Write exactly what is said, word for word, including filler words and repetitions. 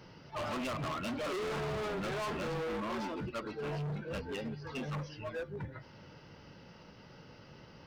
En regardant à l'intérieur, on note l'instrument de fabrication italienne très ancienne.